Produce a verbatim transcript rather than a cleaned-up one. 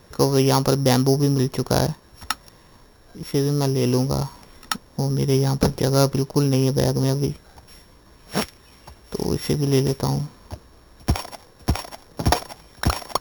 को यहाँ पर बैम्बू भी मिल चुका है, इसे भी मैं ले लूँगा। वो मेरे यहाँ पर जगह बिल्कुल नहीं है बैग में अभी, तो इसे भी ले लेता हूँ।